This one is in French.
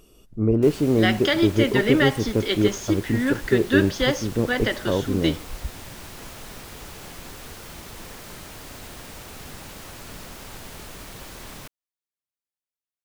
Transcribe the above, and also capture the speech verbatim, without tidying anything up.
Mais La Leschenegg qualité devait de opérer cette l'hématite était capture si avec une pure que sûreté et deux une pièces précision pourraient être soudées. extraordinaires.